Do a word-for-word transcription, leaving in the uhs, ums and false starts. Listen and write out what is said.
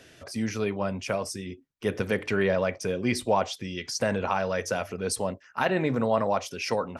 Because usually when Chelsea get the victory, I like to at least watch the extended highlights after this one. I didn't even want to watch the shortened